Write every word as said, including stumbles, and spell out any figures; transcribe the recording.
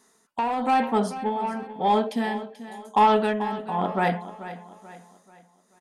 Albright was born Walton Algernon Albright.